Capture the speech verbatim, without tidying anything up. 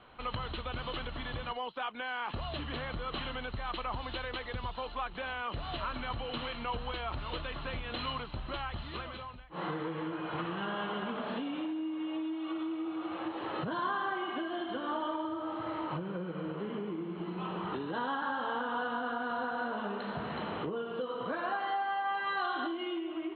On the verse, cause I never been defeated and I won't stop now. Keep your hands up, get them in the sky for the homies that ain't making it, my folks locked down. I never went nowhere, but they saying loot is back. Blame it on that. By the dawn, early light was so bright.